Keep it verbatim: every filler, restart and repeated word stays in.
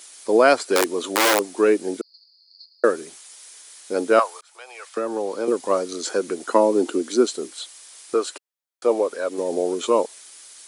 The last egg was one of great enduring, and doubtless many ephemeral enterprises had been called into existence, thus giving a somewhat abnormal result.